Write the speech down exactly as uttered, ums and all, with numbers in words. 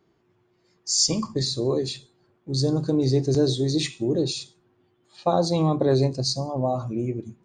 Cinco pessoas, usando camisetas azuis escuras, fazem uma apresentação ao ar livre.